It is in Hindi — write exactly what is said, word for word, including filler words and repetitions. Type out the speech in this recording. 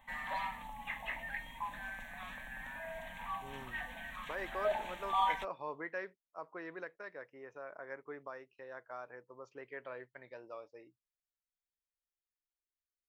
हुँ। भाई एक और मतलब ऐसा हॉबी टाइप आपको ये भी लगता है क्या कि ऐसा अगर कोई बाइक है या कार है तो बस लेके ड्राइव पे निकल जाओ ऐसे ही?